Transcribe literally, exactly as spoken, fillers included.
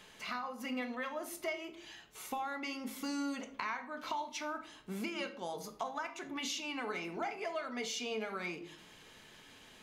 housing and real estate, farming, food, agriculture, vehicles, electric machinery, regular machinery,